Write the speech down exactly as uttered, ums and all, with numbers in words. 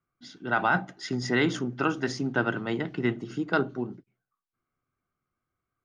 gravat s'insereix un tros de cinta vermella que identifica el punt.